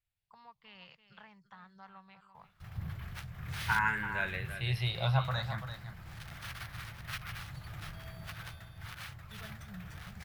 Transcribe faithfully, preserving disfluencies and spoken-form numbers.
como que rentando a lo mejor. Ándale, sí, sí. O sea, por ejemplo,